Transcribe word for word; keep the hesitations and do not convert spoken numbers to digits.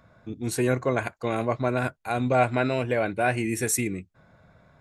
Un un señor con las, con ambas manos, ambas manos levantadas y dice cine.